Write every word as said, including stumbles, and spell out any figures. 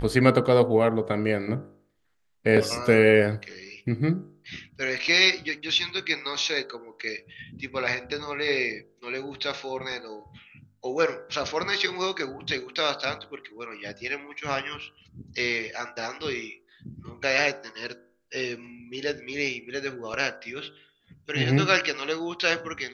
pues sí me ha tocado jugarlo también, ¿no? Ah, Este, ok. ujú, Pero es que yo, yo siento que no sé, como que tipo a la gente no le, no le gusta Fortnite o, o bueno, o sea, Fortnite sí es un juego que gusta y gusta bastante porque bueno, ya tiene muchos años eh, andando y nunca deja de tener eh, miles, miles y miles de jugadores activos. Pero yo siento que ujú. al que no le gusta es porque